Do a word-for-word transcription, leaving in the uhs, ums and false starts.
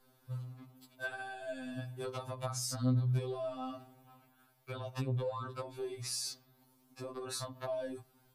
É, eu tava passando pela, pela Teodoro, talvez, Teodoro Sampaio.